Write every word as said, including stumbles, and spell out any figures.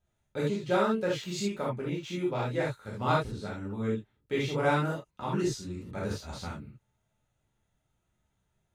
أکِس جان تشخیصی کمپنی چھِ واریٛاہ خدمات زانن وٲلۍ پیشورانہٕ عملہٕ سۭتۍ بدس آسان۔